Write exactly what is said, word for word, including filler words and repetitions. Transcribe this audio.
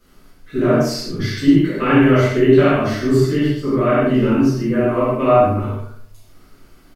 Platz und stieg ein Jahr später am Schlusslicht sogar in die Landesliga Nordbaden ab.